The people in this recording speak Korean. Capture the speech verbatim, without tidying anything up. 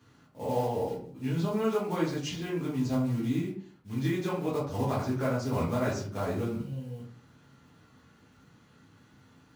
어, 윤석열 정부의 최저임금 인상률이 문재인 정부보다 더 낮을 가능성이 얼마나 있을까 이런